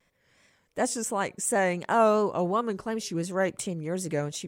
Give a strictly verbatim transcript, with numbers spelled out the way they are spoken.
That's just like saying, oh, a woman claims she was raped ten years ago and she